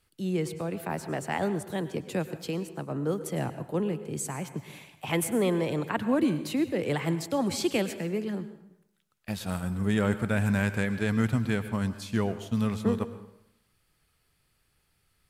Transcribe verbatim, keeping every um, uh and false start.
i Spotify, som altså er administrerende direktør for tjenesten og var med til at grundlægge det i seksten. Er han sådan en, en ret hurtig type, eller er han en stor musikelsker i virkeligheden? Altså, nu ved jeg ikke, hvordan han er i dag, men da jeg mødte ham der for en ti år siden eller sådan noget, mm. der